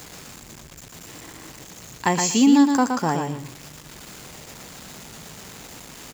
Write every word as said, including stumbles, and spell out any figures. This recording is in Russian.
Афина какая?